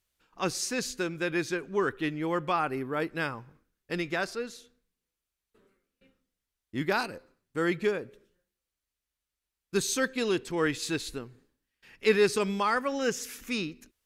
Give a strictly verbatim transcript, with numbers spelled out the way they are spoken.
a system that is at work in your body right now? Any guesses? You got it. Very good. The circulatory system. It is a marvelous feat